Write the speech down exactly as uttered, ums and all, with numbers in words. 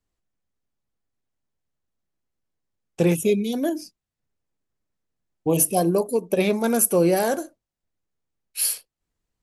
¿Tres semanas? ¿O está loco? ¿Tres semanas todavía dar?